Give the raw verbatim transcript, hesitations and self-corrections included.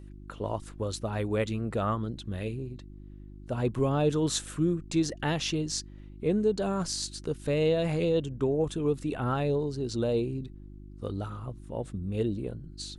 cloth was thy wedding garment made. Thy bridal's fruit is ashes, in the dust the fair-haired daughter of the isles is laid, the love of millions.